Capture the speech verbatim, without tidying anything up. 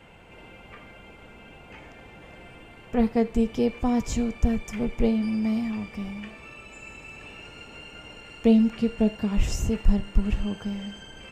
प्रकृति के पांचों तत्व प्रेम में हो गए, प्रेम के प्रकाश से भरपूर हो गए।